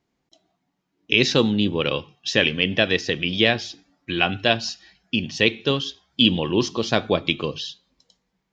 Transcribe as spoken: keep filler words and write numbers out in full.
Es omnívoro, se alimenta de semillas, plantas, insectos y moluscos acuáticos.